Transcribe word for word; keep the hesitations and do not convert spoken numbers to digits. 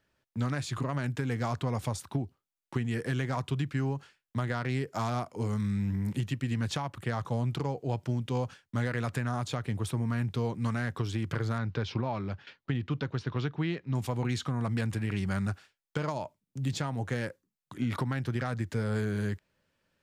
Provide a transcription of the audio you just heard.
non è sicuramente legato alla fast Q, quindi è legato di più magari a um, i tipi di matchup che ha contro, o appunto magari la tenacia che in questo momento non è così presente su LoL. Quindi tutte queste cose qui non favoriscono l'ambiente di Riven. Però diciamo che il commento di Reddit eh,